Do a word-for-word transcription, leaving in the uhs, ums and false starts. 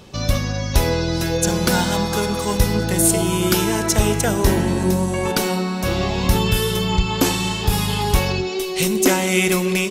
จังงามเกินคนแต่เสียใจเจ้าเห็นใจตรงนี้